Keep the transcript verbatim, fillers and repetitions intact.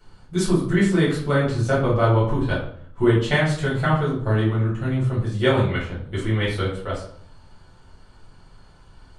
This was briefly explained to Zeppa by Wapoota, who had chanced to encounter the party when returning from his yelling mission, if we may so express it.